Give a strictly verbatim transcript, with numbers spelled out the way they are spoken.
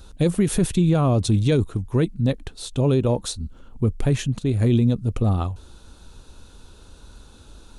Every fifty yards a yoke of great-necked, stolid oxen were patiently hailing at the plough.